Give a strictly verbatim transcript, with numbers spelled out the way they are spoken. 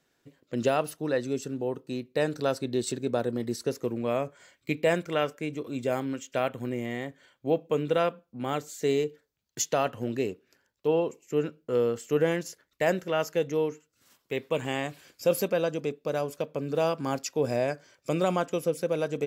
Punjab school education board की tenth class की date sheet के बारे में डिस्कस करूंगा कि टेंथ क्लास के जो एग्ज़ाम स्टार्ट होने हैं वो पंद्रह मार्च से स्टार्ट होंगे। तो स्टूडेंट्स टेंथ क्लास का जो पेपर हैं, सबसे पहला जो पेपर है उसका पंद्रह मार्च को है। पंद्रह मार्च को सबसे पहला जो